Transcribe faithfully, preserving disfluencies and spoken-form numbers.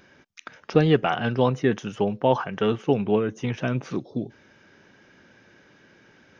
专业版安装介质中包含着众多的金山字库。